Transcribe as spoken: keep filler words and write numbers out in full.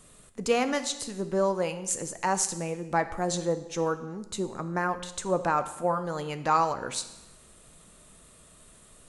The damage to the buildings is estimated by President Jordan to amount to about four million dollars.